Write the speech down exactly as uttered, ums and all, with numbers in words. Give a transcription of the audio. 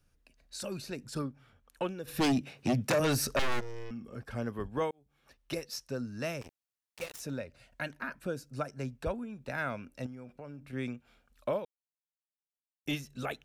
so slick. So on the feet, he does um, a kind of a roll, gets the leg, gets the leg. And at first, like, they're going down and you're wondering, oh, is like,